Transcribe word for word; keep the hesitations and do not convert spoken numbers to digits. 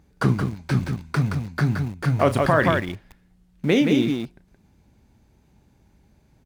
Oh, it's a party. Oh, it's a party. Maybe. Maybe.